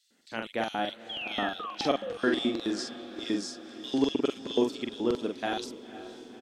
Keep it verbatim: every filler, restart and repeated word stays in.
kind of guy. Uh, Chuck Purdy is is a little bit of both. He can deliver the pass